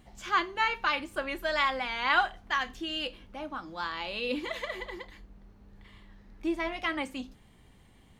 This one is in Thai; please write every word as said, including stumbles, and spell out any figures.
ฉันได้ไปสวิตเซอร์แลนด์แล้วตามที่ได้หวังไว้ ดีใจด้วยกันหน่อยสิ